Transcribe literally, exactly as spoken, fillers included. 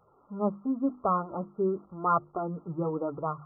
ꯉꯁꯤꯒꯤ ꯇꯥꯡ ꯑꯁꯤ ꯃꯥꯄꯜ ꯌꯧꯔꯕ꯭ꯔꯥ?